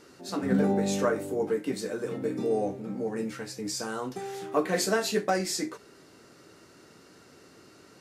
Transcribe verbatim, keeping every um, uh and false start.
Something a little bit straightforward, but it gives it a little bit more, more interesting sound. Okay, so that's your basic.